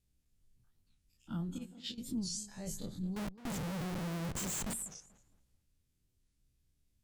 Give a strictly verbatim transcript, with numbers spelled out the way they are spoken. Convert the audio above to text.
Antifaschismus heißt doch nur